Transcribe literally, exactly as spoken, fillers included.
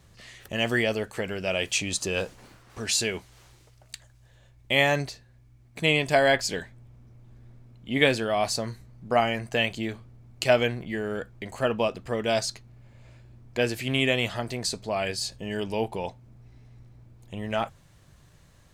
and every other critter that I choose to pursue. And Canadian Tire Exeter. You guys are awesome. Brian, thank you. Kevin, you're incredible at the Pro Desk. Guys, if you need any hunting supplies and you're local and you're not